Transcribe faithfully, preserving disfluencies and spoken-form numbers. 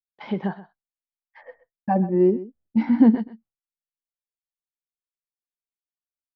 みたいな感じ。